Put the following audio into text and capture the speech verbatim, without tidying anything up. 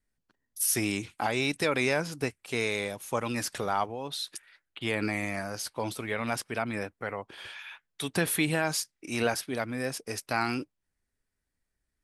Sí, hay teorías de que fueron esclavos quienes construyeron las pirámides, pero tú te fijas y las pirámides están